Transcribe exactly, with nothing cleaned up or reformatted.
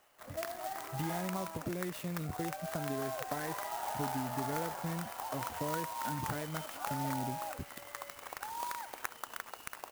The animal population increases and diversifies through the development of forests and climate communities.